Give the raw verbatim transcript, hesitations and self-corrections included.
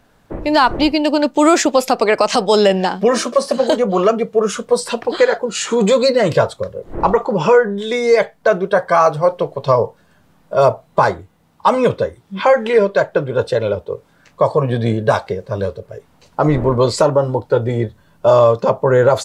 কিন্তু আপনি কিন্তু কোনো পুরুষ উপস্থাপকের কথা বললেন না। পুরুষ উপস্থাপক যে বললাম যে পুরুষ উপস্থাপকের এখন সুযোগই নেই কাজ করার। আমরা খুব হার্ডলি একটা দুটা কাজ হয়তো কোথাও পাই, আমিও তাই, হার্ডলি হয়তো একটা দুটা চ্যানেল হতো, কখনো যদি ডাকে তাহলে হয়তো পাই। আমি বলবো সালমান মুক্তাদির, তারপরে